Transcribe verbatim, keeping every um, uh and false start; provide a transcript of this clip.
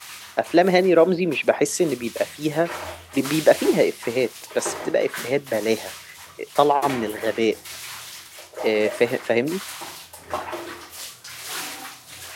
افلام هاني رمزي مش بحس ان بيبقى فيها بيبقى فيها افيهات، بس بتبقى افيهات بلاهه طالعه من الغباء. آه، فاهم فاهمني؟